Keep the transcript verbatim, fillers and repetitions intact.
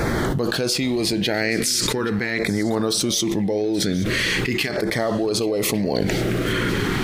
because he was a Giants quarterback and he won us two Super Bowls and he kept the Cowboys away from one.